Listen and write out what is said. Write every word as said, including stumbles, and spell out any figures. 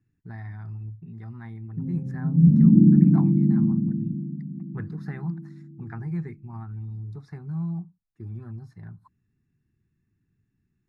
Là dạo này mình hông biết làm sao, thị trường nó biến động như thế nào mà mình mình chốt sale á, mình cảm thấy cái việc mà chốt sale nó dường như là nó sẽ